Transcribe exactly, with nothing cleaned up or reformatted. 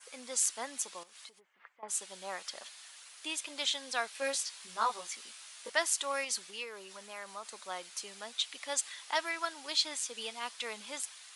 indispensable to the success of a narrative. These conditions are first, novelty. The best stories weary when they are multiplied too much because everyone wishes to be an actor in his